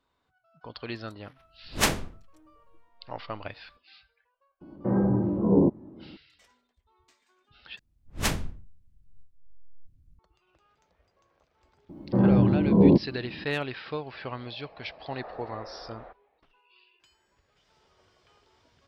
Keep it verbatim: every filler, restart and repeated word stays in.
contre les Indiens. Enfin bref. Alors là le but c'est d'aller faire les forts au fur et à mesure que je prends les provinces.